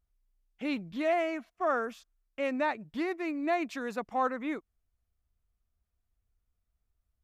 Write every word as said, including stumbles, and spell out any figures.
He gave first, and that giving nature is a part of you.